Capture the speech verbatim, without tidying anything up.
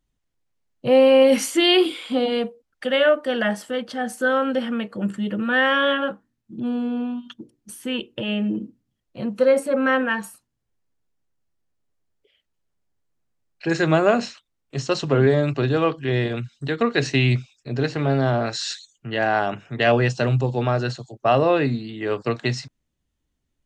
Eh, sí, eh, creo que las fechas son, déjame confirmar, mm, sí, en, en tres semanas. ¿Tres semanas? Está súper Sí. bien, pues yo creo que, yo creo que sí, en tres semanas ya, ya voy a estar un poco más desocupado y yo creo que sí.